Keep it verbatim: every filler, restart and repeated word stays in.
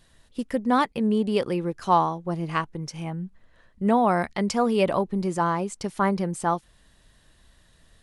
He could not immediately recall what had happened to him, nor until he had opened his eyes to find himself